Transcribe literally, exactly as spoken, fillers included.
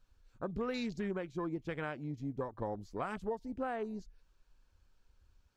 And please do make sure you're checking out youtube dot com slash What's He Plays